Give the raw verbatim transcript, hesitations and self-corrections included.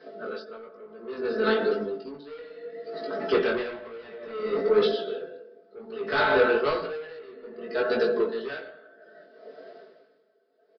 arrastrava problemes des de l'any dos mil quinze, que també era un projecte pues, complicat de resoldre, complicat de desbloquejar.